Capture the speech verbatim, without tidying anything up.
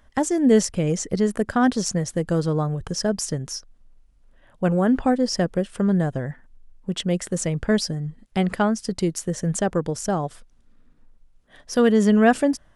As in this case, it is the consciousness that goes along with the substance. When one part is separate from another, which makes the same person, and constitutes this inseparable self, so it is in reference